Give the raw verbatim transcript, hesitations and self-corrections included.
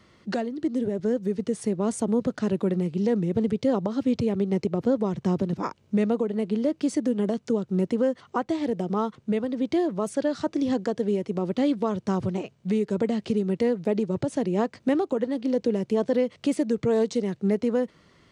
ගලන බිඳුරු වැව විවිධ සේවා සමෝපකාර ගොඩනැගිල්ල මේ වන විට අභාවයට යමින් නැති බව වාර්තා වනවා. මෙම ගොඩනැගිල්ල කිසිදු නඩත්තුවක් නැතිව අතහැර දමා මෙවන විට වසර හතළිහක් ගත වී ඇති බවටයි වාර්තා වුණේ. විය ගබඩා කිරීමට වැඩි වපසරියක් මෙම ගොඩනැගිල්ල තුළ ඇති අතර කිසිදු ප්‍රයෝජනයක් නැතිව